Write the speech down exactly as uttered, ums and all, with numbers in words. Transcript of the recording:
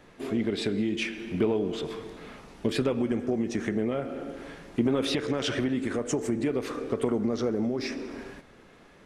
Игорь Сергеевич Белоусов. Мы всегда будем помнить их имена, имена всех наших великих отцов и дедов, которые умножали мощь